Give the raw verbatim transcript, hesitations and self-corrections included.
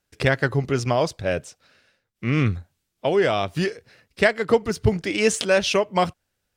Kerkerkumpels Mauspads. Mm. Oh ja, wir kerkerkumpels punkt de slash shop macht